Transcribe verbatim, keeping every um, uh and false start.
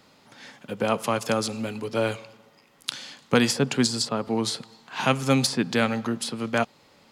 About five thousand men were there. But he said to his disciples, "Have them sit down in groups of about